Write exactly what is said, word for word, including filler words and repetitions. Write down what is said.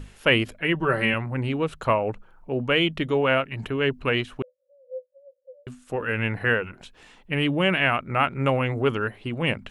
faith, Abraham, when he was called, obeyed to go out into a place for an inheritance. And he went out not knowing whither he went.